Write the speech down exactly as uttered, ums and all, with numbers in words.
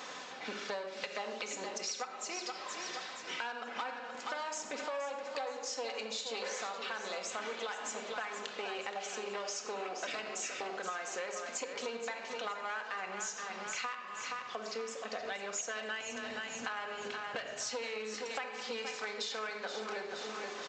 the event isn't disrupted. Um, I, first, before I go to introduce our panellists, I would like to thank the L S E Law School events organisers, particularly Beth Glover and Kat. Kat, apologies, I don't know your surname, um, but to thank you for ensuring that all of